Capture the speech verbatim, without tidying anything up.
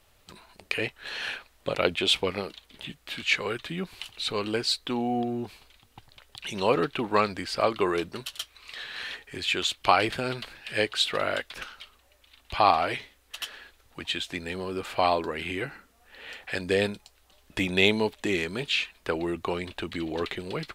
Okay, but I just want to to show it to you. So let's do, in order to run this algorithm, it's just Python extract py, which is the name of the file right here, and then the name of the image that we're going to be working with,